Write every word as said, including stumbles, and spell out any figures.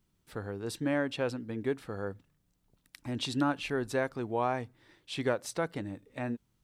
for her. This marriage hasn't been good for her. And she's not sure exactly why she got stuck in it. And